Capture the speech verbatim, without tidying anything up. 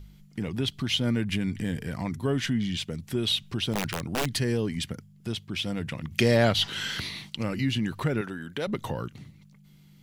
you know, this percentage in, in on groceries, you spent this percentage on retail, you spent this percentage on gas, uh, using your credit or your debit card.